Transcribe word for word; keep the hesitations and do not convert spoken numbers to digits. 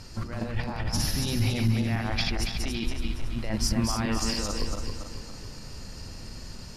I'd rather have seen him gnash his teeth than smile so.